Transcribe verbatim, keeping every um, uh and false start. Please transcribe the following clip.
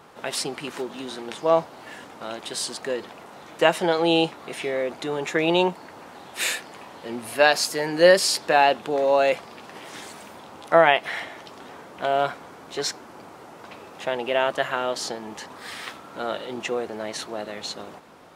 I've seen people use them as well. Uh, just as good. Definitely, if you're doing training, invest in this bad boy. Alright, uh, just trying to get out of the house and uh, enjoy the nice weather, so